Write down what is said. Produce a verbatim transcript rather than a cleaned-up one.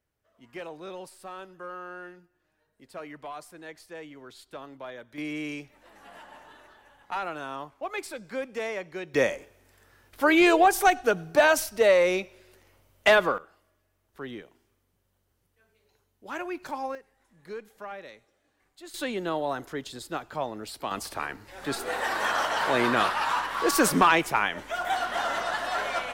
You get a little sunburn. You tell your boss the next day you were stung by a bee. I don't know. What makes a good day a good day? For you, what's like the best day ever for you? Why do we call it Good Friday? Just so you know, while I'm preaching, it's not call and response time. Just let you know. This is my time.